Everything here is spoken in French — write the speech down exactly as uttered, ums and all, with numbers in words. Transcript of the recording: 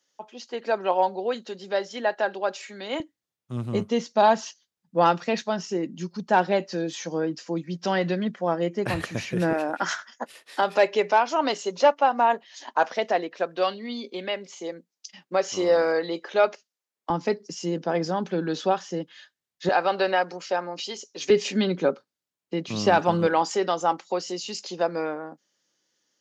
En plus tes clopes, genre en gros, il te dit: «Vas-y, là, tu as le droit de fumer Mmh et mh. tu espaces». Bon après je pense c'est du coup tu arrêtes, heu, sur, heu, il te faut huit ans et demi pour arrêter quand tu fumes, heu, un paquet par jour, mais c'est déjà pas mal. Après tu as les clopes d'ennui et même c'est moi c'est, Mmh. heu, les clopes, en fait, c'est par exemple, le soir, c'est je avant de donner à bouffer à mon fils, je vais fumer une clope et tu sais, Mmh, avant de mmh me mh. lancer dans un processus qui va me